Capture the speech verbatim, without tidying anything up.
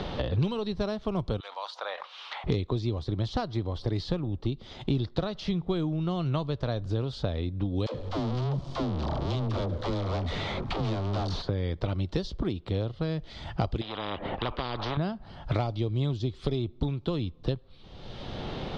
Eh, numero di telefono per le vostre eh, così i vostri messaggi, i vostri saluti, il tre cinque uno nove tre zero sei due per chi andasse tramite Spreaker eh, aprire la pagina radio music free punto it